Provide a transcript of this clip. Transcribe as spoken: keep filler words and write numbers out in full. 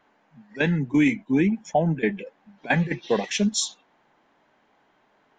When Gui Gui founded Bandit Productions.